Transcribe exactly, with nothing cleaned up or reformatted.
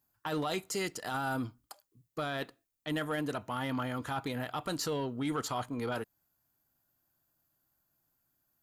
I liked it, um, but I never ended up buying my own copy. And I, up until we were talking about it